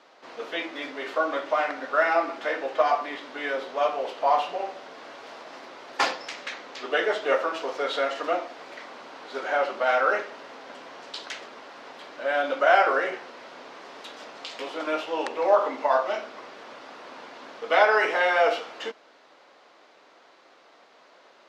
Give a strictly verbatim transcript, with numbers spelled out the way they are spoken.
The feet need to be firmly planted in the ground. The tabletop needs to be as level as possible. The biggest difference with this instrument is it has a battery. And the battery goes in this little door compartment. The battery has two